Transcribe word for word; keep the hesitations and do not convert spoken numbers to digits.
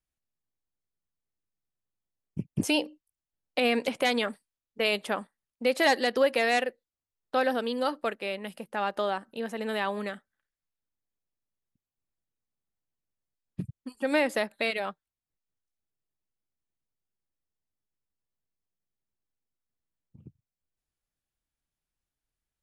Sí, em, este año, de hecho. De hecho, la, la tuve que ver todos los domingos porque no es que estaba toda, iba saliendo de a una. Yo me desespero.